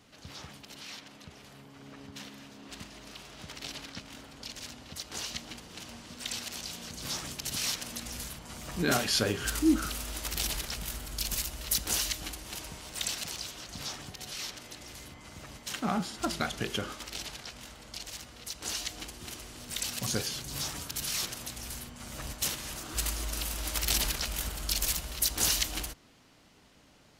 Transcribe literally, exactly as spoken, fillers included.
Yeah, it's safe. Whew. Oh, that's, that's a nice picture. What's this?